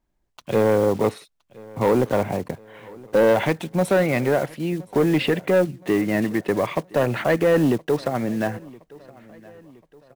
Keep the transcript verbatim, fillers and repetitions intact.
أه بص، هقول لك على حاجة. أه حتة مثلا يعني، لا، في كل شركة بت يعني بتبقى حاطة الحاجة اللي بتوسع منها.